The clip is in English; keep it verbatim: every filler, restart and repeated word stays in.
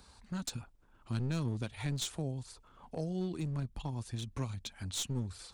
matter. I know that henceforth all in my path is bright and smooth.